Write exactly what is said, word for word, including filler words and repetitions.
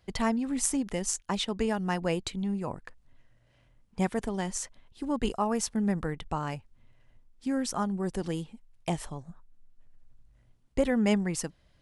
the time you receive this, I shall be on my way to New York. Nevertheless, you will be always remembered by yours unworthily, Ethel. Bitter memories of